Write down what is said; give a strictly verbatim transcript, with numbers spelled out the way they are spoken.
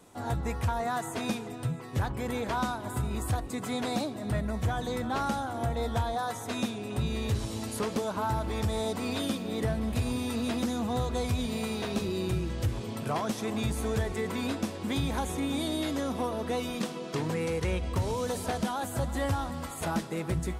दिखाया सी लग रहा सी सच जिवें मैनू गल नाल लाया सी। सुबह भी मेरी रंगीन हो गई, रोशनी सूरज दी भी हसीन हो गई। तू मेरे कोल सदा सजना, साडे विच